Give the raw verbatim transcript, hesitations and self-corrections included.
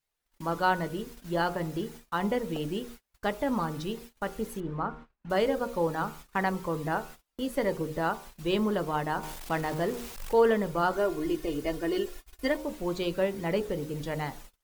మగానది, యాగంటి, అండర్వేది, కట్టమాంజి, పట్టిసీమ, భైరవకోన, హణంకొండ, ஈசரகுட்ட, வேமுலவாட, பனகல், கோலனுபாக உள்ளிட்ட இடங்களில் சிறப்பு பூஜைகள் நடைபெறுகின்றன.